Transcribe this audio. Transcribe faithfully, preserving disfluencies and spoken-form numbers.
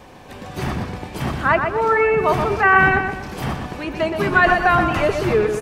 Hi, Corey. Welcome back. We think we might have found the issues.